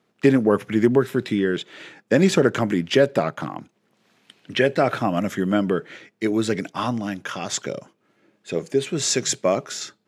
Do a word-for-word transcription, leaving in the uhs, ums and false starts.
Didn't work, but he did work for two years. Then he started a company, Jet dot com. Jet dot com, I don't know if you remember, it was like an online Costco. So if this was six bucks,